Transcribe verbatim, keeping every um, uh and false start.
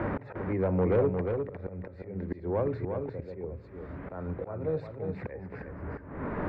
Servir de model, model, presentacions visuals i presentació, tant quadres com frescs.